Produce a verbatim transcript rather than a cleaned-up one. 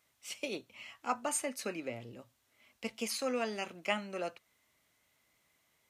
Sì, abbassa il suo livello, perché solo allargando la tua